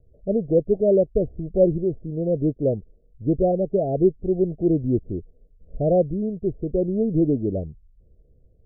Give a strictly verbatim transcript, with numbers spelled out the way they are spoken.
আমি গতকাল একটা সুপারহিরো সিনেমা দেখলাম যেটা আমাকে আবেগপ্রবণ করে দিয়েছে। সারাদিন তো সেটা নিয়েই ভেবে গেলাম।